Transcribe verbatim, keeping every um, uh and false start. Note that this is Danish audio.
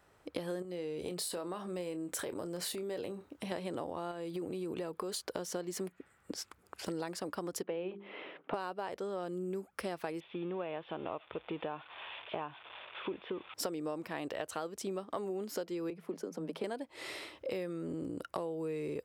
Jeg havde en, øh, en sommer med en tre måneders sygemelding her hen over juni, juli og august, og så ligesom sådan langsomt kommet tilbage på arbejdet, og nu kan jeg faktisk sige, nu er jeg sådan op på det, der er fuldtid, som i MomKind er tredive timer om ugen, så det er jo ikke fuldtid, som vi kender det. Øhm, og, øh,